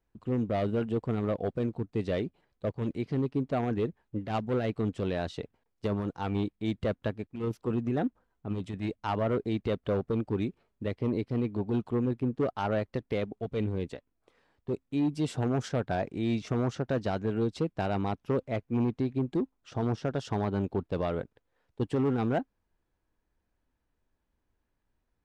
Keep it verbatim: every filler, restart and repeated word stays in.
Chrome browser যখন আমরা open করতে যাই তখন এখানে কিন্তু আমাদের ডাবল আইকন চলে আসে। যেমন আমি এই ট্যাবটাকে ক্লোজ করে দিলাম, আমি যদি আবারও এই ট্যাবটা ওপেন করি, দেখেন এখানে গুগল ক্রোমের কিন্তু আরও একটা ট্যাব ওপেন হয়ে যায়। তো এই যে সমস্যাটা, এই সমস্যাটা যাদের রয়েছে তারা মাত্র এক মিনিটেই কিন্তু সমস্যাটা সমাধান করতে পারবেন। তো চলুন আমরা